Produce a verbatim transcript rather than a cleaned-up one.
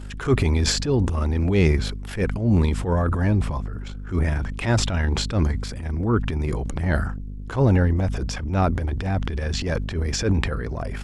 Cooking is still done in ways fit only for our grandfathers, who had cast-iron stomachs and worked in the open air. Culinary methods have not been adapted as yet to a sedentary life.